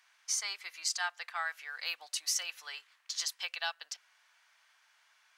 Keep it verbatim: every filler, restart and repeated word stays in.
Safe if you stop the car if you're able to safely, to just pick it up and... T